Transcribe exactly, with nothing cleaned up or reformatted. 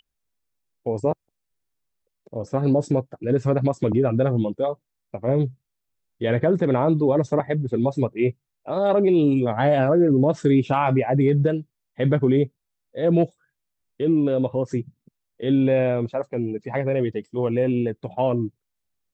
هو صح. هو صراحه المصمت، انا لسه فاتح مصمت جديد عندنا في المنطقه، انت فاهم. يعني اكلت من عنده، وانا صراحه احب في المصمت ايه. انا راجل ع- راجل مصري شعبي عادي جدا. احب اكل ايه؟ إيه مخ، إيه المخاصي، إيه ال- مش عارف كان في حاجه تانيه بيتاكلوها اللي هي الطحال.